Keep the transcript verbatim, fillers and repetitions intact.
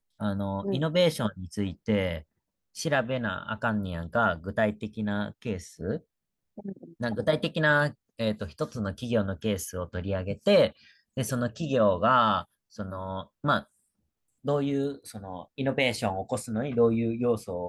あの、イうん。ノベーションについて調べなあかんねやんか、具体的なケース。な、具体的な、えっと、一つの企業のケースを取り上げて、で、その企業が、その、まあ、どういう、その、イノベーションを起こすのにどういう要素